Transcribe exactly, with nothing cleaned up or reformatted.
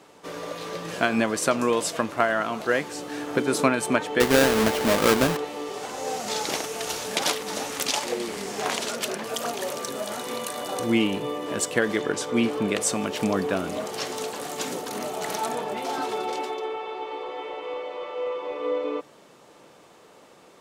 And there were some rules from prior outbreaks, but this one is much bigger and much more urban. We, as caregivers, we can get so much more done.